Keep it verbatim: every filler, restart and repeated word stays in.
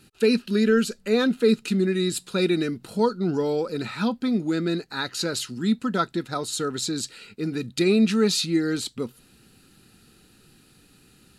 Faith leaders and faith communities played an important role in helping women access reproductive health services in the dangerous years before